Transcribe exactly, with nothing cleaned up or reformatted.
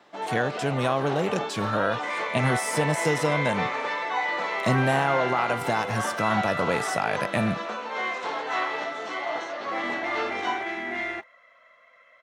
character, and we all related to her and her cynicism, and and now a lot of that has gone by the wayside. And